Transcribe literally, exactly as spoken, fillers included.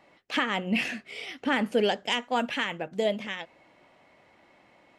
ผ่านผ่านศุลกากรผ่านแบบเดินทาง